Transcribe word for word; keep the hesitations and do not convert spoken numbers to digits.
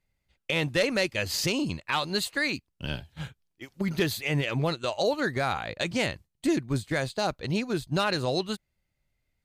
and they make a scene out in the street. Yeah. We just, and one of the older guy, again, dude was dressed up, and he was not as old as